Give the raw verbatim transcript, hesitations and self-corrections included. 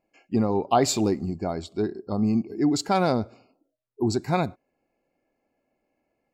you know, isolating you guys. I mean, it was kind of, it was a kind of